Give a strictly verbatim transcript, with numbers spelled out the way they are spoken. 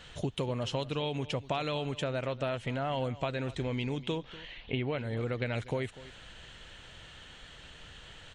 justo con nosotros, muchos palos, muchas derrotas al final o empate en el último minuto, y bueno, yo creo que en Alcoy